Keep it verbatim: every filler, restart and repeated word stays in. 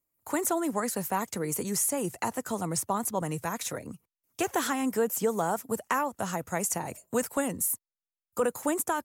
Quince only works with factories that use safe, ethical, and responsible manufacturing. Get the high-end goods you'll love without the high price tag with Quince. Go to quince dot